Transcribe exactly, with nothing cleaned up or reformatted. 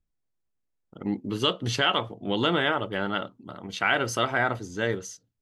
بالظبط، مش هيعرف والله، ما يعرف يعني، انا ما- مش عارف صراحة يعرف ازاي بس.